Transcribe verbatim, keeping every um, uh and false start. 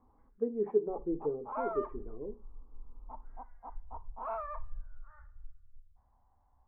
Then you should not be downhearted, you know.